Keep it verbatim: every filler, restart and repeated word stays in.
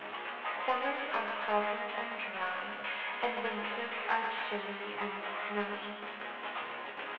Summers are cold and dry, and winters are chilly and snowy.